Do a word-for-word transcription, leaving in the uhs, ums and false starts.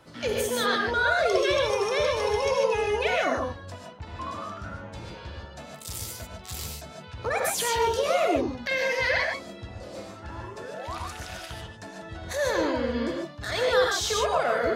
It's not mine! Let's try again! Uh-huh. Hmm, I'm not sure.